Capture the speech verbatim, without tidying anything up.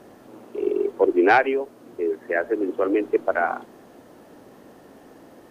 eh, ordinario que se hace mensualmente para